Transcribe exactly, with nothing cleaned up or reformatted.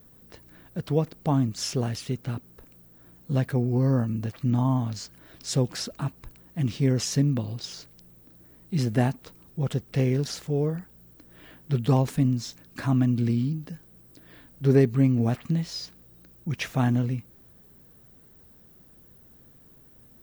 At what point slice it up? Like a worm that gnaws, soaks up, and hears cymbals. Is that what a tale's for? Do dolphins come and lead? Do they bring wetness, which finally